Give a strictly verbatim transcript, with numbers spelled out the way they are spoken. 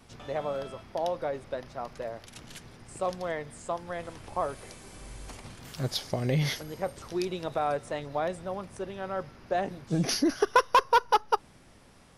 They have a, there's a Fall Guys bench out there, somewhere in some random park. That's funny. And they kept tweeting about it, saying, "Why is no one sitting on our bench?"